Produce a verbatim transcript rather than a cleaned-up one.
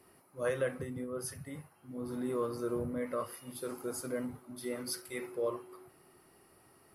While at the university, Moseley was the roommate of future President James K. Polk.